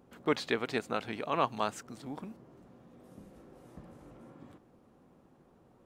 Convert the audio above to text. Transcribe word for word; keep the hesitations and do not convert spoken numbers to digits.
Gut, der wird jetzt natürlich auch noch Masken suchen.